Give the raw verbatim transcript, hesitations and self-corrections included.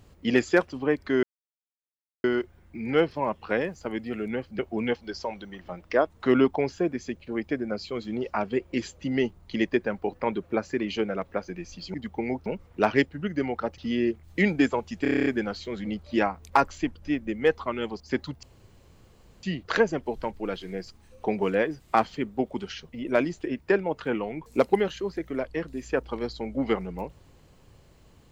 Il est certes vrai que euh, neuf ans après, ça veut dire le neuf de, au neuf décembre deux mille vingt-quatre, que le Conseil de sécurité des Nations Unies avait estimé qu'il était important de placer les jeunes à la place des décisions du Congo. La République démocratique, qui est une des entités des Nations Unies qui a accepté de mettre en œuvre cet outil très important pour la jeunesse congolaise, a fait beaucoup de choses. La liste est tellement très longue. La première chose, c'est que la R D C, à travers son gouvernement,